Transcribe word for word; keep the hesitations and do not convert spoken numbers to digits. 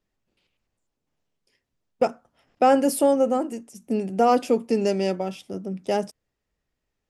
Ben, ben de sonradan di- din- daha çok dinlemeye başladım.